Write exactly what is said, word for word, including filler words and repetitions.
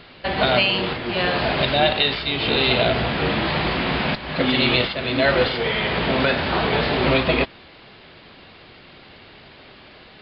That's the um, pain, yeah. And that is usually um, cryptonemia semi-nervous movement. When we think